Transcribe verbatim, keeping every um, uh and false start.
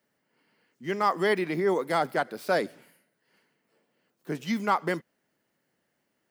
You're not ready to hear what God's got to say because you've not been